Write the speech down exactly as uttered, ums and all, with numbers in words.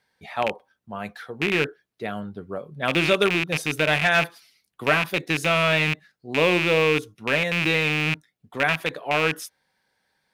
help my career down the road. Now, there's other weaknesses that I have: graphic design, logos, branding, graphic arts.